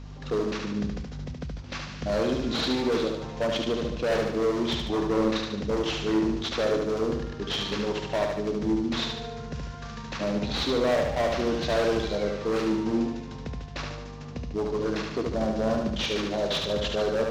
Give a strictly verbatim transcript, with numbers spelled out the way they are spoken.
thirteen. Now, as you can see, there's a bunch of different categories. We're going to the most ratings category, which is the most popular movies. And you can see a lot of popular titles that are fairly new. We'll go ahead and click on one and show you how it starts right up.